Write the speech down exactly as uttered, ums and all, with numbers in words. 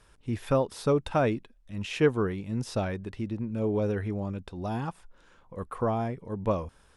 He felt so tight and shivery inside that he didn't know whether he wanted to laugh or cry or both.